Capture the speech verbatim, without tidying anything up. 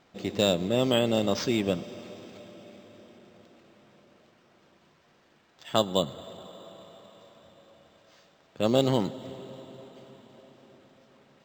الكتاب. ما معنى نصيبا؟ حظا. فمن هم؟